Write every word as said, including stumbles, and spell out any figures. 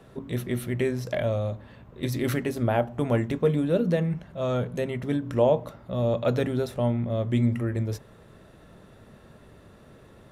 if if it is uh, is if it is mapped to multiple users, then uh, then it will block uh, other users from uh, being included in the